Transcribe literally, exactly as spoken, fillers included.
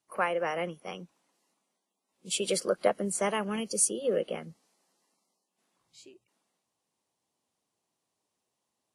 quiet about anything. And she just looked up and said, I wanted to see you again. She...